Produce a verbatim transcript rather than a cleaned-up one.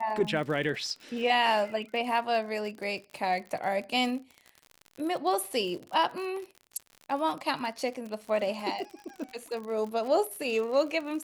Yeah. Good job, writers. Yeah, like they have a really great character arc, and we'll see. Um, I won't count my chickens before they hatch. It's the rule, but we'll see. We'll give them